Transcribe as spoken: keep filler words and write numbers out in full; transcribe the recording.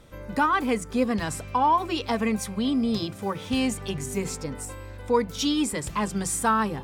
God has given us all the evidence we need for His existence, for Jesus as Messiah,